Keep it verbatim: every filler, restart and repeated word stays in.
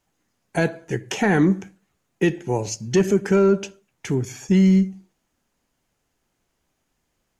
At the camp it was difficult to see